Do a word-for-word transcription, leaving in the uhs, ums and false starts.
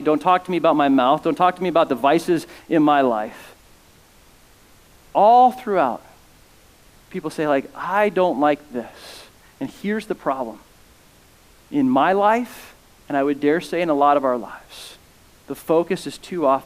Don't talk to me about my mouth. Don't talk to me about the vices in my life. All throughout, people say like, I don't like this. And here's the problem. In my life, and I would dare say in a lot of our lives, the focus is too often